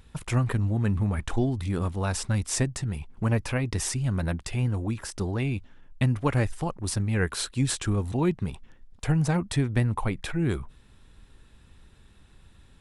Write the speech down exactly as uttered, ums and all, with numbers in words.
A drunken woman whom I told you of last night said to me, when I tried to see him and obtain a week's delay, and what I thought was a mere excuse to avoid me, turns out to have been quite true.